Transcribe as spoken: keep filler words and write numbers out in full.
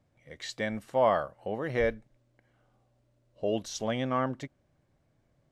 Extend far overhead. Hold sling and arm together.